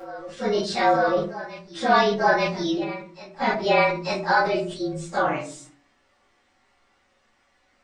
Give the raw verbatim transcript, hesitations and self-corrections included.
Funicello, Troy Bonavide, Fabian, and other teen stars.